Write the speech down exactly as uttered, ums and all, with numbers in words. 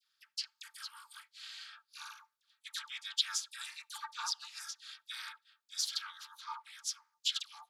Um, it took me to just, it, it quite possibly is. And this photographer caught me in some just awkward